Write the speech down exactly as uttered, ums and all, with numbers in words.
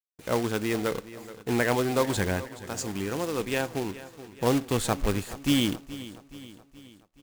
άκουσα τι να κάνω, δεν το άκουσα κάτι. Τα συμπληρώματα τα οποία έχουν όντως αποδειχτεί